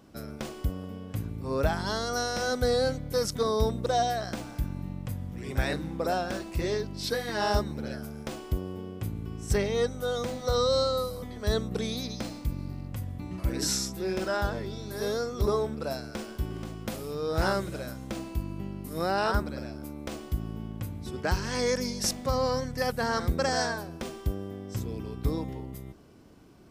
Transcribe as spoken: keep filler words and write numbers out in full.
Ora la mente sgombra, rimembra che c'è ambra. Se non lo rimembri, resterai nell'ombra. Oh, ambra, oh, ambra, su dai rispondi ad ambra.